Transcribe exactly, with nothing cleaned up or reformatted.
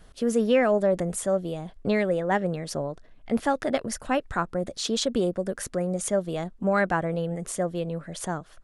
She was a year older than Sylvia, nearly eleven years old, and felt that it was quite proper that she should be able to explain to Sylvia more about her name than Sylvia knew herself.